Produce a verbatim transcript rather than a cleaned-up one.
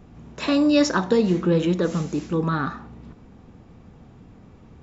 ten years after you graduated from diploma